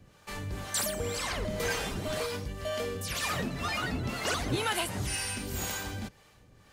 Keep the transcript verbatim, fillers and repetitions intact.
今です。